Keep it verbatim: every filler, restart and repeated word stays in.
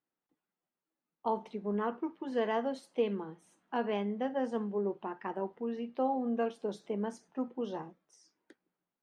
El tribunal proposarà dos temes, havent de desenvolupar cada opositor un dels dos temes proposats.